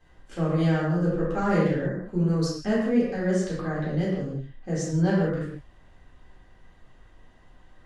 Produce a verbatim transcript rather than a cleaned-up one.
Floriano, the proprietor, who knows every aristocrat in Italy, has never before